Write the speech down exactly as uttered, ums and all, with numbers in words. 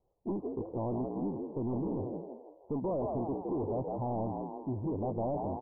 Icke-staden finns fenomen som bara kunde skådas här i hela världen.